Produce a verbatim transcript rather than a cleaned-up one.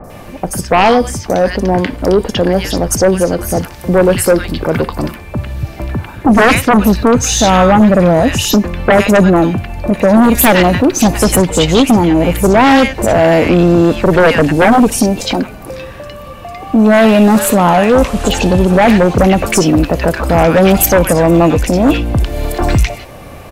осыпалась, поэтому лучше, конечно, воспользоваться более стойким продуктом. Здравствуйте, туш Wonderlash пять в одном. Это универсальная тушь на все случаи жизни, она разделяет э, и придает объем ресницам. Я ее наслаиваю, хочу, чтобы взгляд был прям активный, так как э, я не использовала много теней.